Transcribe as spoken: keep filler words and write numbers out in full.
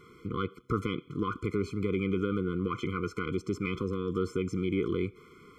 like prevent lockpickers from getting into them, and then watching how this guy just dismantles all of those things immediately.